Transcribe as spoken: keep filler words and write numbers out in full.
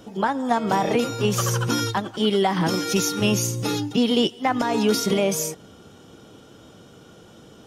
Mga maritis, ang ilahang chismis, dili na may useless.